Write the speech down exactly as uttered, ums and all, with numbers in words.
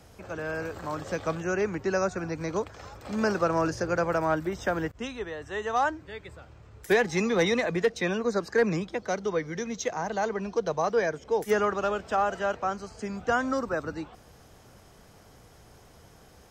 Colour माहौल से कमजोर है, मिट्टी लगा शामिल देखने को मिल पर माहौल से फटाफट माल भी शामिल है। ठीक है भैया, जय जवान जय किसान। तो यार जिन भी भाइयों ने अभी तक चैनल को सब्सक्राइब नहीं किया कर दो भाई, वीडियो के नीचे आर लाल बटन को दबा दो यार उसको। ये लोड बराबर चार हजार पाँच सौ सिंतानवे रुपए प्रति